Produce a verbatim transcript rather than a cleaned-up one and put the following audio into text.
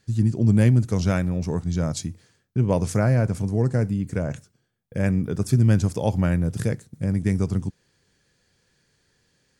Dat je niet ondernemend kan zijn in onze organisatie. Er is een bepaalde vrijheid en verantwoordelijkheid die je krijgt. En dat vinden mensen over het algemeen te gek. En ik denk dat er een